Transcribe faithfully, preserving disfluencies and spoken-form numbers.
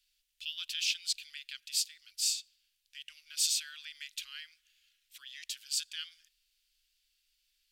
Politicians can make empty statements. They don't necessarily make time for you to visit them